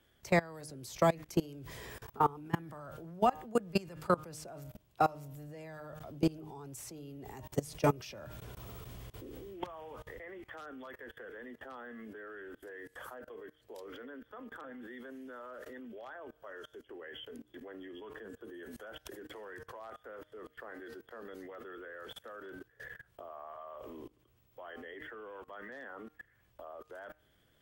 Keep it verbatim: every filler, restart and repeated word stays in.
terrorism strike team um, member, what would be the purpose of, of their being on scene at this juncture? Well, anytime, like I said, anytime there is a type of explosion, and sometimes even uh, in wildfire situations, when you look into the investigatory process of trying to determine whether they are started uh, by nature or by man, uh, that's